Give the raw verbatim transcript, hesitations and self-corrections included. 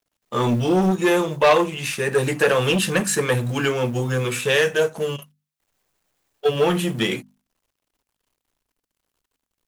Hambúrguer, um balde de cheddar, literalmente, né? Que você mergulha um hambúrguer no cheddar com um monte de bacon.